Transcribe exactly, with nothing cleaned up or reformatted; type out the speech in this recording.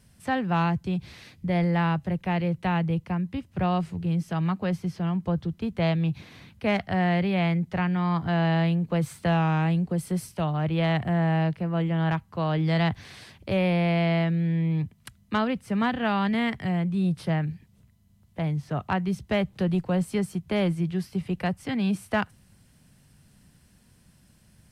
salvati, della precarietà dei campi profughi. Insomma, questi sono un po' tutti i temi che eh, rientrano eh, in, questa, in queste storie eh, che vogliono raccogliere. E, mh, Maurizio Marrone eh, dice, penso, a dispetto di qualsiasi tesi giustificazionista,